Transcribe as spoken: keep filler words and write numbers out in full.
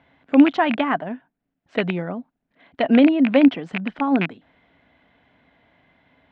"From which I gather," said the Earl, "that many adventures have befallen thee."